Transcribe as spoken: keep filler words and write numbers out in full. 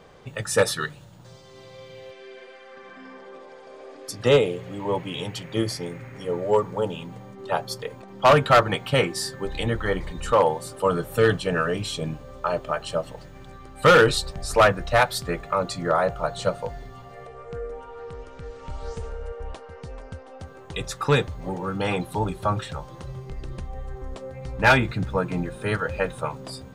accessory. Today we will be introducing the award-winning Tapstick polycarbonate case with integrated controls for the third generation iPod Shuffle. First, slide the Tapstick onto your iPod Shuffle. Its clip will remain fully functional. Now you can plug in your favorite headphones.